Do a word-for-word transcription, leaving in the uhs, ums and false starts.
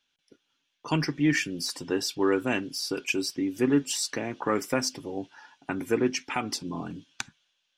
Contributions to this were events such as the Village Scarecrow Festival and Village Pantomime.